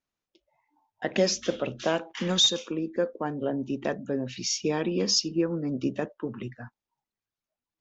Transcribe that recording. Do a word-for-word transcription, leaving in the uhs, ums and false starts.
Aquest apartat no s'aplica quan l'entitat beneficiària siga una entitat pública.